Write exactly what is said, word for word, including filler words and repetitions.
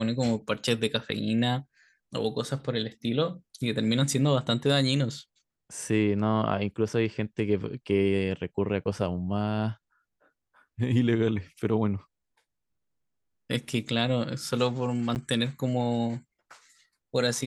ponen como parches de cafeína o cosas por el estilo y que terminan siendo bastante dañinos. Sí, no, ah, incluso hay gente que, que recurre a cosas aún más ilegales, pero bueno. Es que, claro, es solo por mantener como, por así